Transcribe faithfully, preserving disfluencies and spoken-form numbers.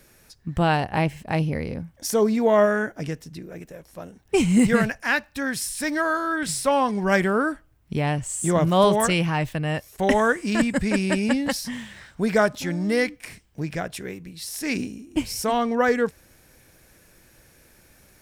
But I, I hear you. So you are, I get to do, I get to have fun. You're an actor, singer, songwriter. Yes. You are multi-hyphenate. Four, four E Ps. We got your Nick. We got your A B C. Songwriter.